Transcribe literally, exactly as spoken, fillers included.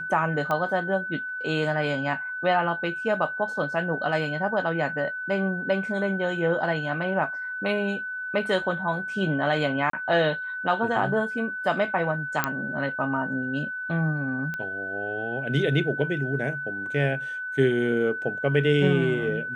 จันทร์หรือเขาก็จะเลือกหยุดเองอะไรอย่างเงี้ยเวลาเราไปเที่ยวแบบพวกสวนสนุกอะไรอย่างเงี้ยถ้าเกิดเราอยากจะเล่นเล่นเครื่องเล่นเยอะๆอะไรอย่างเงี้ยไม่แบบไม่ไม่เจอคนท้องถิ่นอะไรอย่างเงี้ยเออเราก็จะอือฮึเลือกที่จะไม่ไปวันจันทร์อะไรประมาณนี้อืมอ๋ออันนี้อันนี้ผมก็ไม่รู้นะผมแค่คือผมก็ไม่ได้อืม